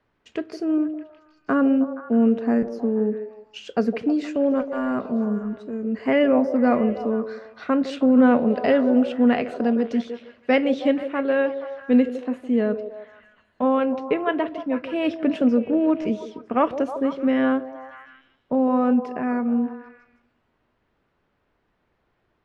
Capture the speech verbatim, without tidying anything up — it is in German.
Stützen an und halt so sch also Knieschoner und, ähm, Helm auch sogar und so Handschoner und Ellbogenschoner extra, damit ich, wenn ich hinfalle, mir nichts passiert. Und irgendwann dachte ich mir: „Okay, ich bin schon so gut, ich brauche das nicht mehr." Und, ähm